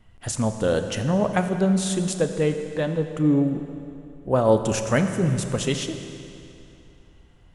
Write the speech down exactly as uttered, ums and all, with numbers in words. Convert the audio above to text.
Has not the general evidence since that date tended to, well, to strengthen his position?